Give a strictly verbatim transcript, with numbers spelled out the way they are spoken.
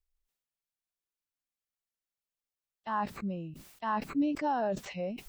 Acme Acme का अर्थ है